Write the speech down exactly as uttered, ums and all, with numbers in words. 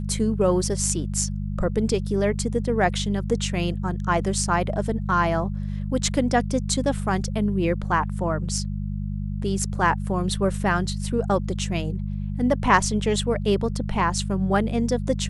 two rows of seats, perpendicular to the direction of the train on either side of an aisle, which conducted to the front and rear platforms. These platforms were found throughout the train, and the passengers were able to pass from one end of the train